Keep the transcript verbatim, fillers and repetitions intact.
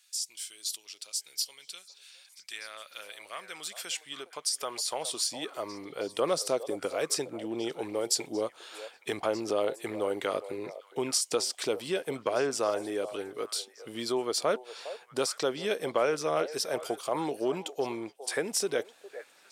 für historische Tasteninstrumente, der äh, im Rahmen der Musikfestspiele Potsdam Sanssouci am äh, Donnerstag, den dreizehnten Juni um neunzehn Uhr im Palmensaal im Neuengarten uns das Klavier im Ballsaal näher bringen wird. Wieso, weshalb? Das Klavier im Ballsaal ist ein Programm rund um Tänze der